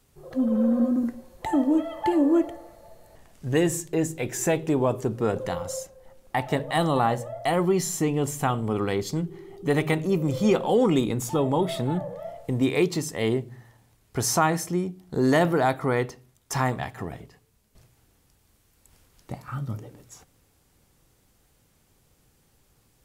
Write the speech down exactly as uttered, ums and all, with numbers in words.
Do it, do it. This is exactly what the bird does. I can analyze every single sound modulation that I can even hear only in slow motion in the H S A, precisely, level accurate, time accurate. There are no limits.